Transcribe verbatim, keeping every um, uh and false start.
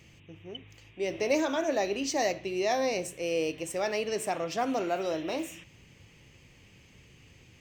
Ujú. Bien, ¿tenés a mano la grilla de actividades eh, que se van a ir desarrollando a lo largo del mes?